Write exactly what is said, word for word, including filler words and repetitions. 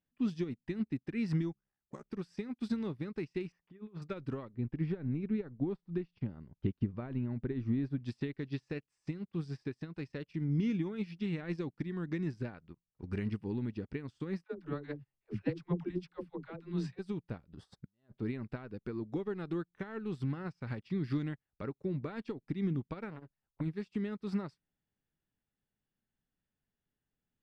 de oitenta e três mil, quatrocentos e noventa e seis quilos da droga entre janeiro e agosto deste ano, que equivalem a um prejuízo de cerca de setecentos e sessenta e sete milhões de reais ao crime organizado. O grande volume de apreensões da droga reflete uma política focada nos resultados, meta orientada pelo governador Carlos Massa Ratinho Júnior para o combate ao crime no Paraná, com investimentos nas